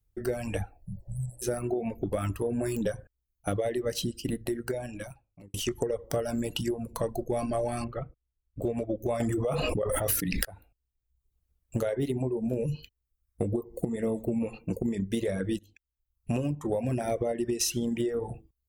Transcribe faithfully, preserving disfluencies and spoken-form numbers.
Uganda zanga omu ku bantu omwenda abaali bakiikiridde Uganda mu lukiiko lwa Paalamenti y'omukago gw'amawanga g'omu bugwanjuba bwa Afirika. Nga abiri mu lumu ogw'ekkumi n'ogumu nkumi bbiri abiri muntu wamu n'abaali beesimbyewo